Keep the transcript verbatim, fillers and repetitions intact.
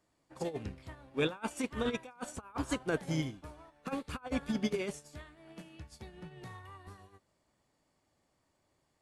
คมเวลา สิบนาฬิกาสามสิบนาทีทางไทย พี บี เอส